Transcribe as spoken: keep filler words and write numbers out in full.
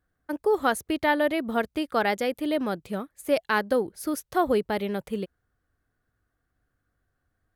ତାଙ୍କୁ ହସ୍ପିଟାଲରେ ଭର୍ତ୍ତି କରାଯାଇଥିଲେ ମଧ୍ୟ ସେ ଆଦୌ ସୁସ୍ଥ ହୋଇପାରିନଥିଲେ ।